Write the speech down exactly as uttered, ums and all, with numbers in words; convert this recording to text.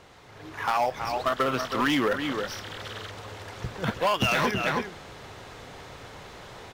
How? How? My brother's three reps. Well, no, no, no.